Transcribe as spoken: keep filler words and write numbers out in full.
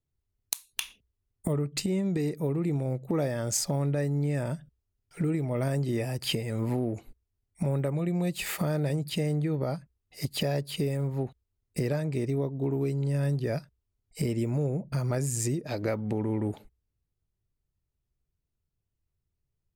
Olutimbe oluli mu nkula ya nsonda nnya luli mu langi ya kyenvu. Munda mulimu ekifaananyi ky'enjuba ekya kyenvu era ng'eri waggulu w'ennyanja erimu amazzi aga bbululu.